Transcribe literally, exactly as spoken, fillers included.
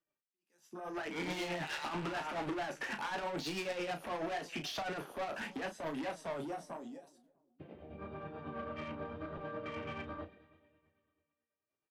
Slow like, yeah, I'm blessed, I'm blessed. I don't G A F O S. You tryna fuck? Yes, oh, yes, oh, yes, oh, yes.